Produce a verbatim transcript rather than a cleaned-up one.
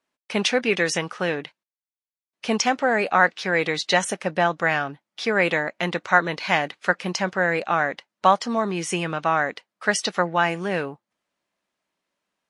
Contributors include Contemporary Art Curators Jessica Bell Brown, Curator and Department Head for Contemporary Art, Baltimore Museum of Art, Christopher Y. Liu,